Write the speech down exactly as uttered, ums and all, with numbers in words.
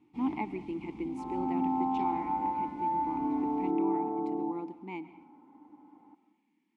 Not everything had been spilled out of the jar that had been brought with Pandora into the world of men.